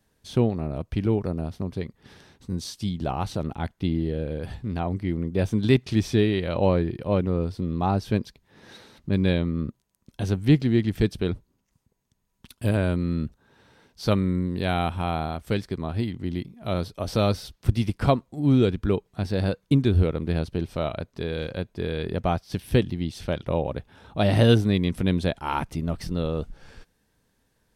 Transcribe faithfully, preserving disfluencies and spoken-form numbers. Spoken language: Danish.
sonerne og piloterne og sådan nogle ting. Sådan en Stieg Larsson-agtig øh, navngivning. Det er sådan lidt kliché og, og noget sådan meget svensk. Men øh, altså virkelig, virkelig fedt spil. Øh, som jeg har forelsket mig helt vildt i. Og, og så også, fordi det kom ud af det blå. Altså, jeg havde intet hørt om det her spil før, at, øh, at øh, jeg bare tilfældigvis faldt over det. Og jeg havde sådan en, en fornemmelse af, ah, det er nok sådan noget